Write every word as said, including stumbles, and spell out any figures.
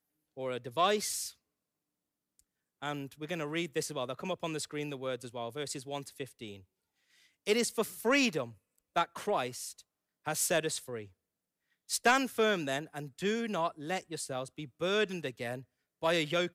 or a device. And we're going to read this as well. They'll come up on the screen, the words as well, verses one to fifteen. It is for freedom that Christ has set us free. Stand firm then, and do not let yourselves be burdened again by a yoke